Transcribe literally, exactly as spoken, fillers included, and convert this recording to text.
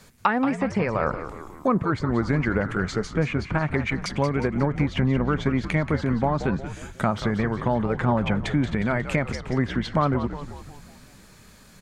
I'm Lisa Taylor. One person was injured after a suspicious package exploded at Northeastern University's campus in Boston. Cops say they were called to the college on Tuesday night. Campus police responded with